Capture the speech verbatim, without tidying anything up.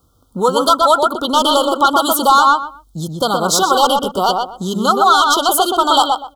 ஒழுங்கா கோட்டுக்கு பின்னாடில இருந்து பந்த வீசுடா. இத்தனை வருஷம் விளையாடிட்டு இருக்க, இன்னமும் ஆக்ஷனை சரி பண்ணல.